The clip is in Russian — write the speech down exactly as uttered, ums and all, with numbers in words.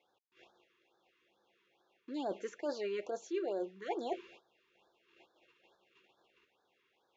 Нет, ты скажи, я красивая? Да, нет?